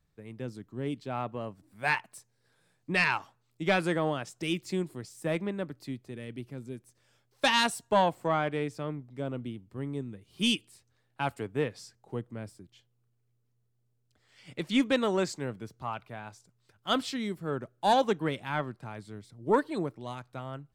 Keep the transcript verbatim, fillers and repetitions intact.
Zane does a great job of that. Now, you guys are going to want to stay tuned for segment number two today because it's Fastball Friday, so I'm going to be bringing the heat after this quick message. If you've been a listener of this podcast, I'm sure you've heard all the great advertisers working with Locked On